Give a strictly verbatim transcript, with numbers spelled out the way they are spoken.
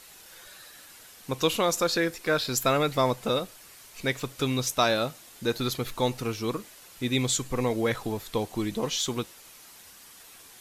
Ма точно аз това ще да ти кажа, ще станем двамата в някаква тъмна стая, дето да сме в контражур и да има супер много ехо в този коридор, ще се облет...